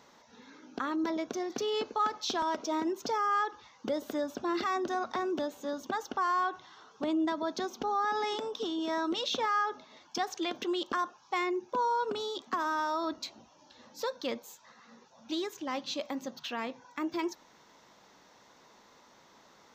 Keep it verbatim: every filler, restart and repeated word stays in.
I'm a little teapot, short and stout. This is my handle and this is my spout. When the water's boiling, hear me shout. Just lift me up and pour me out. So kids, please like, share and subscribe, and thanks.